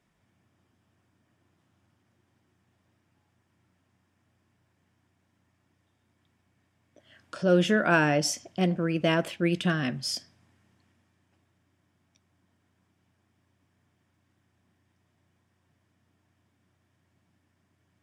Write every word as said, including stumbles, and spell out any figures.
Close your eyes and breathe out three times.